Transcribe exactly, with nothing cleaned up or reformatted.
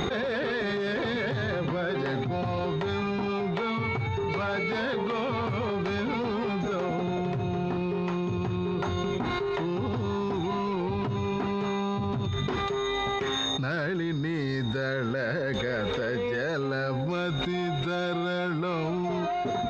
भज गोविंद भज गोविंद नलिनी दलगत जलमति धरणौ